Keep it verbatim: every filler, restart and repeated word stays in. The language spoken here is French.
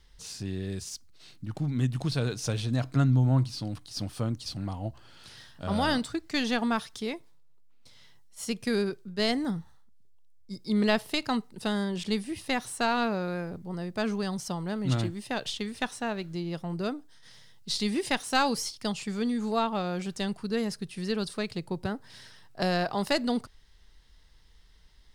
C'est, c'est du coup, mais du coup, ça, ça génère plein de moments qui sont qui sont fun, qui sont marrants. Alors euh... moi, un truc que j'ai remarqué, c'est que Ben, il, il me l'a fait quand, enfin, je l'ai vu faire ça. Euh, bon, on n'avait pas joué ensemble, hein, mais ouais. je l'ai vu faire, je l'ai vu faire ça avec des randoms. Je t'ai vu faire ça aussi quand je suis venue voir, euh, jeter un coup d'œil à ce que tu faisais l'autre fois avec les copains. Euh, en fait, donc,